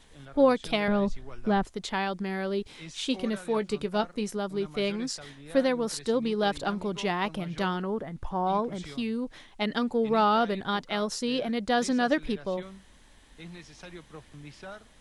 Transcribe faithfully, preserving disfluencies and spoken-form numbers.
Poor Carol, laughed the child merrily. She can afford to give up these lovely things, for there will still be left Uncle Jack and Donald and Paul and Hugh and Uncle Rob and Aunt Elsie and a dozen other people.